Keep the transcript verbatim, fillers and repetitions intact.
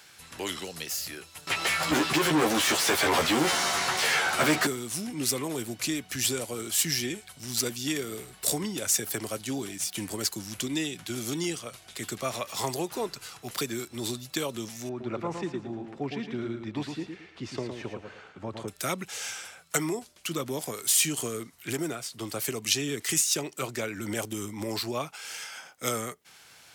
Bonjour messieurs. Bienvenue à vous sur C F M Radio. Avec euh, vous, nous allons évoquer plusieurs euh, sujets. Vous aviez euh, promis à C F M Radio, et c'est une promesse que vous tenez, de venir quelque part rendre compte auprès de nos auditeurs de, vos, de l'avancée de vos projets, de, des dossiers qui sont sur votre table. Un mot, tout d'abord, sur euh, les menaces dont a fait l'objet Christian Heurgal, le maire de Montjoie. Euh,